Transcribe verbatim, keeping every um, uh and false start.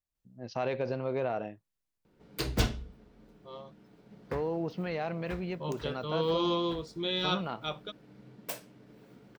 सारे कजन वगैरह आ रहे हैं। हाँ। तो उसमें यार मेरे को ये ओके, पूछना तो था तो। उसमें सुनो आप ना। आपका